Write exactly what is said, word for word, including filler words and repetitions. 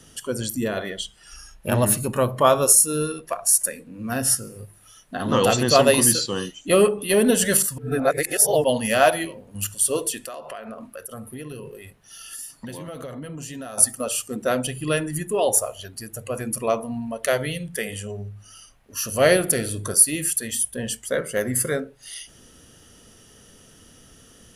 as coisas diárias. Ela uhum. fica preocupada se, pá, se tem, não é? Se, não, não, não está habituada a isso. Eu, eu ainda joguei futebol, ao balneário, uns com os outros e tal, pá, não, é tranquilo. Eu, eu, mas mesmo agora, mesmo o ginásio que nós frequentámos, aquilo é individual, sabes? A gente entra para dentro lá de uma cabine, tens o, o chuveiro, tens o cacifo, tens, tens, percebes? É diferente.